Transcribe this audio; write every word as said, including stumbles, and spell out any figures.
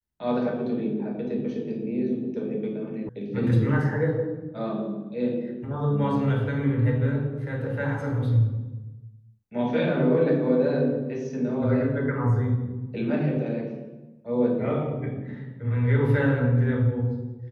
اه ده حبيته ليه؟ حبيت الباشا تلميذ، وكنت بحب كمان ال- ما انتش الفيلم. ملاحظ حاجة؟ اه. ايه؟ معظم معظم الأفلام اللي بنحبها فيها فيها حسن حسني. ما هو فعلا انا بقول لك، هو ده تحس ان هو ايه، الراجل ده كان عظيم. الملح بتاع الاكل، هو ده. اه، من غيره فعلا الدنيا تبوظ.